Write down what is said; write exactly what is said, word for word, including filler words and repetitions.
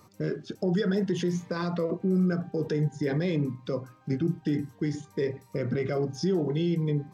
Eh, ovviamente c'è stato un potenziamento di tutte queste eh, precauzioni in,